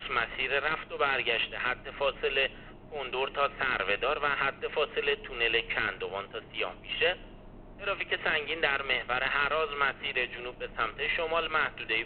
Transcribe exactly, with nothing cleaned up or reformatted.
مسیر رفت و برگشته، حد فاصله کندور تا سروه‌دار و حد فاصله تونل کندوان تا سیاه‌پیشه. ترافیک سنگین در محور هراز مسیر جنوب به سمت شمال محدوده